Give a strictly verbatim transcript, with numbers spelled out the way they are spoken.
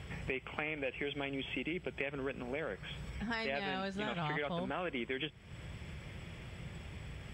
They claim that here's my new C D, but they haven't written the lyrics. I they know, haven't, is that you know, figured awful? out the melody. They're just